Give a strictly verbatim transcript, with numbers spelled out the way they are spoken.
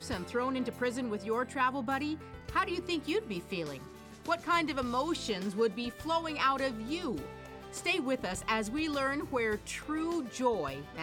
and thrown into prison with your travel buddy, how do you think you'd be feeling? What kind of emotions would be flowing out of you? Stay with us as we learn where true joy